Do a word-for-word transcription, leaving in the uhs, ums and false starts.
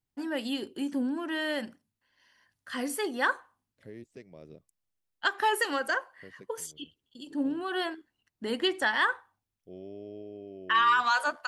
아니면 이, 이 동물은 갈색이야? 갈색 맞아. 아, 갈색 맞아? 갈색 혹시 동물이야. 이 어. 동물은 네 글자야? 오. 아, 맞았다.